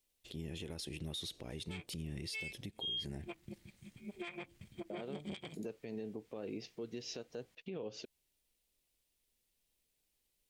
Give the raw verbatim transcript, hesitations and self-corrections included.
que as gerações de nossos pais não tinham esse tanto de coisa, né? Cara, dependendo do país, podia ser até pior.